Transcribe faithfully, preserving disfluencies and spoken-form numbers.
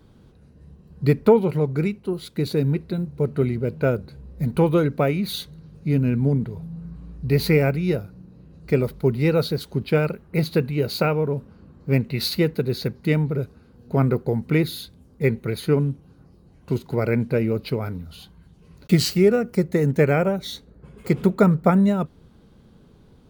de todos los gritos que se emiten por tu libertad en todo el país y en el mundo. Desearía que los pudieras escuchar este día sábado veintisiete de septiembre, cuando cumplís en prisión tus cuarenta y ocho años. Quisiera que te enteraras que tu campaña